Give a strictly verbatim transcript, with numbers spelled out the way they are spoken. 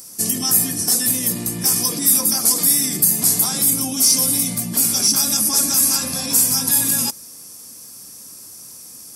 כמעט מתחננים, קח אותי, לא קח אותי, היינו ראשונים, הוא קשה נפל נחל והתחנן לרב